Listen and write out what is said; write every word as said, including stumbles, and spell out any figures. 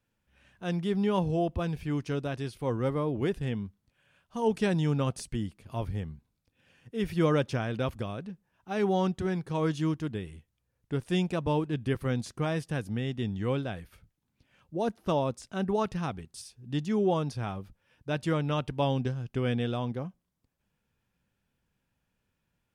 and given you a hope and future that is forever with him, how can you not speak of him? If you are a child of God, I want to encourage you today to think about the difference Christ has made in your life. What thoughts and what habits did you once have that you are not bound to any longer?